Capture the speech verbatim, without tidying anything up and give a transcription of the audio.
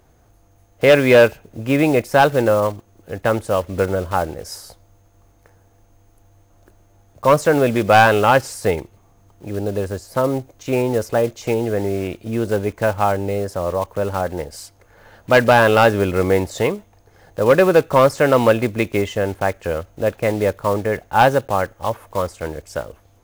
here we are giving itself in, a, in terms of Brinell hardness. Constant will be by and large same, even though there is a some change, a slight change when we use a Vickers hardness or Rockwell hardness, but by and large will remain same. Now, whatever the constant of multiplication factor, that can be accounted as a part of constant itself.